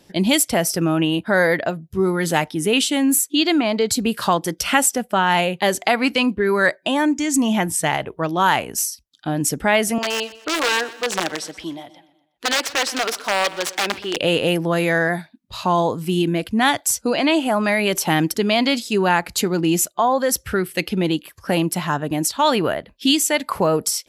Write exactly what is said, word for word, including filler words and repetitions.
In his testimony, heard of Brewer's accusations, he demanded to be called to testify, as everything Brewer and Disney had said were lies. Unsurprisingly, Brewer was never subpoenaed. The next person that was called was M P A A lawyer Paul V. McNutt, who in a Hail Mary attempt demanded HUAC to release all this proof the committee claimed to have against Hollywood. He said, quote,